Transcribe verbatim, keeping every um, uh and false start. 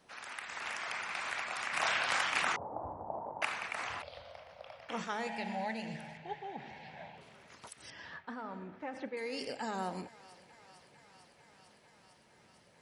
Well, hi, good morning. Um, Pastor Barry, um,